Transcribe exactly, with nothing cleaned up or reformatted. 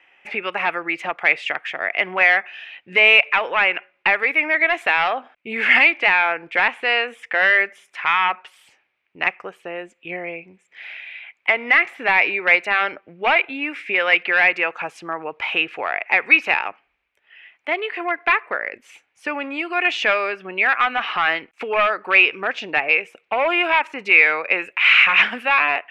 people to have a retail price structure and where they outline everything they're going to sell. You write down dresses, skirts, tops, necklaces, earrings. And next to that, you write down what you feel like your ideal customer will pay for it at retail. Then you can work backwards. So when you go to shows, when you're on the hunt for great merchandise, all you have to do is have that